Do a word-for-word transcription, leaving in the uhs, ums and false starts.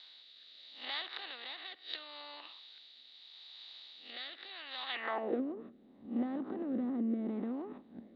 ನಾಲ್ಕು ನೂರ ಹತ್ತು ನಾಲ್ಕು ನೂರ ಹನ್ನೊಂದು ನಾಲ್ಕು ನೂರ ಹನ್ನೆರಡು